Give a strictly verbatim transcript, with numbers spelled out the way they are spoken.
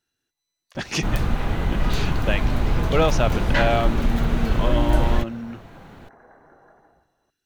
Okay. Thanks. What else happened? Um, on